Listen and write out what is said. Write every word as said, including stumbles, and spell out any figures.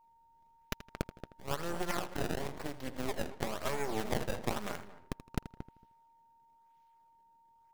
Nyɔnuvi la ƒo ŋutsuvi etɔ̃ eye wòle teƒe ma.